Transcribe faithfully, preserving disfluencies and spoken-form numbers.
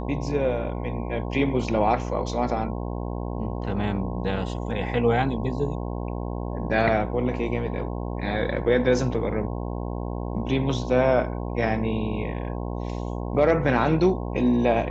بيتزا من بريموز، لو عارفه او سمعت عنه. مم، تمام. ده شكلها حلوة يعني البيتزا دي؟ ده بقول لك ايه، جامد قوي يعني، بجد لازم تجربه. بريموز ده يعني، جرب من عنده ال-